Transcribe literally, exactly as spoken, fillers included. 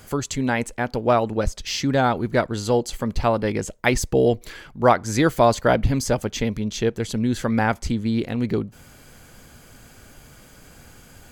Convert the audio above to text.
First two nights at the Wild West Shootout. We've got results from Talladega's Ice Bowl. Brock Zierfoss grabbed himself a championship. There's some news from Mav T V, and we go